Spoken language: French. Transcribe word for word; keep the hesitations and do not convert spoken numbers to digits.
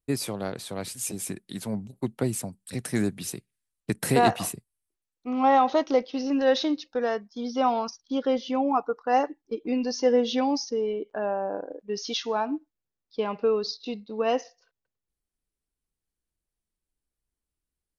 Et sur la, sur la Chine, c'est, c'est- ils ont beaucoup de plats, ils sont très, très épicés. C'est très Bah, épicé. ouais, en fait, la cuisine de la Chine, tu peux la diviser en six régions à peu près. Et une de ces régions, c'est euh, le Sichuan, qui est un peu au sud-ouest.